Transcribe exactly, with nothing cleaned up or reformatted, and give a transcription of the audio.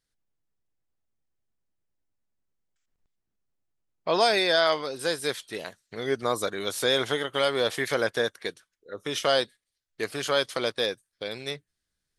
والله هي زي زفت يعني من وجهة نظري، بس هي الفكرة كلها بيبقى فيه فلاتات كده، بيبقى فيه شوية، بيبقى فيه شوية فلاتات، فاهمني؟